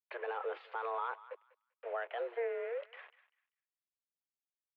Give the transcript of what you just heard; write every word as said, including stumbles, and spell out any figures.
I've been out in the sun a lot, working. Mm-hmm.